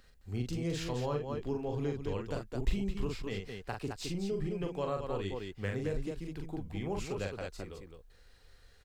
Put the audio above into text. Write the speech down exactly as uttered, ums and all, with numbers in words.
মিটিংয়ের সময় উপর মহলের দলটা কঠিন প্রশ্নে তাকে ছিন্ন ভিন্ন করার পরে ম্যানেজারকে কিন্তু খুব বিমর্ষ দেখাচ্ছিল।